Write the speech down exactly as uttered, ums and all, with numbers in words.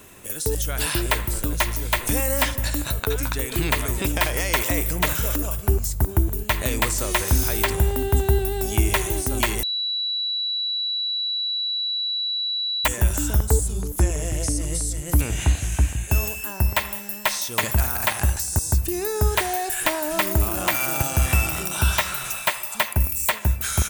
Yeah, this is a track. D J Lou. Hey, hey, come on. Hey, what's up, baby? How you doing? Yeah, yeah. Yeah. So soothing. No eyes. Show eyes. Beautiful.